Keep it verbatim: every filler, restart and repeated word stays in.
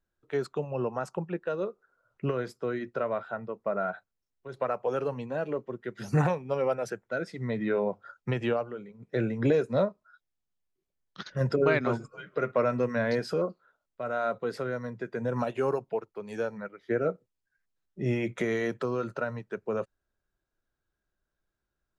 que es como lo más complicado, lo estoy trabajando para, pues para poder dominarlo, porque pues no, no me van a aceptar si medio, medio hablo el, el inglés, ¿no? Entonces, bueno, pues estoy preparándome a eso para, pues obviamente, tener mayor oportunidad, me refiero, y que todo el trámite pueda